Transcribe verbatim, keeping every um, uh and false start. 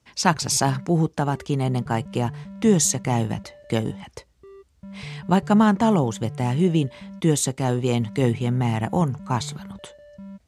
Saksassa puhuttavatkin ennen kaikkea työssä käyvät köyhät. Vaikka maan talous vetää hyvin, työssä käyvien köyhien määrä on kasvanut.